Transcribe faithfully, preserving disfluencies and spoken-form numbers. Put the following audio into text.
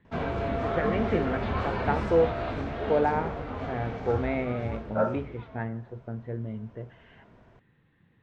Specialmente in una città tanto piccola eh, come, come Liechtenstein sostanzialmente.